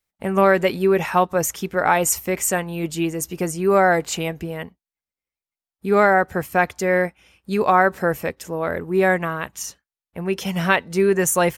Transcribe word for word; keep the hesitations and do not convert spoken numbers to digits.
And Lord, that you would help us keep our eyes fixed on you, Jesus, because you are our champion. You are our perfecter. You are perfect, Lord. We are not. And we cannot do this life